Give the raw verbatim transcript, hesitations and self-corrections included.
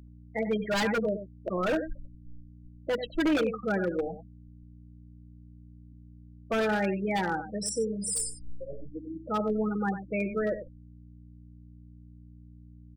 as they drive to the store. That's pretty incredible. But uh, yeah, this is probably one of my favorite